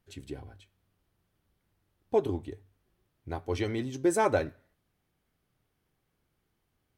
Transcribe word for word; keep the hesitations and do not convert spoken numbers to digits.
przeciwdziałać. Po drugie, na poziomie liczby zadań